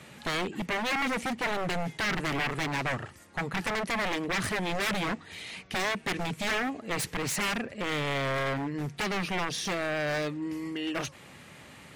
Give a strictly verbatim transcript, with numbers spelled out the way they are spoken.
Eh, y podríamos decir que el inventor del ordenador, concretamente del lenguaje binario, que permitió expresar eh, todos los, eh, los